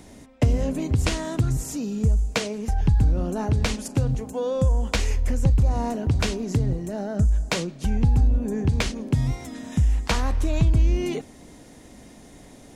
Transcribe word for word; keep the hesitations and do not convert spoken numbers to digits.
Every time I see your face, girl, I lose control, 'cause I got a crazy love for you. I can't eat